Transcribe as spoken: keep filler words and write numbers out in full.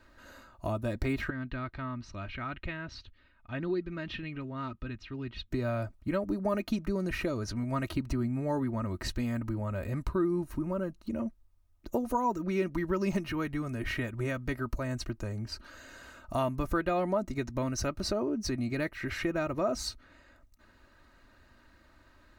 Uh, that patreon.com slash oddcast. I know we've been mentioning it a lot, but it's really just, be, uh, you know, we want to keep doing the shows, and we want to keep doing more. We want to expand. We want to improve. We want to, you know, overall, that we we really enjoy doing this shit. We have bigger plans for things. Um, but for a dollar a month, you get the bonus episodes, and you get extra shit out of us.